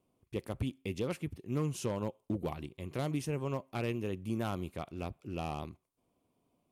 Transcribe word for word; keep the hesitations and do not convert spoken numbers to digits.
P H P e JavaScript non sono uguali, entrambi servono a rendere dinamica la, la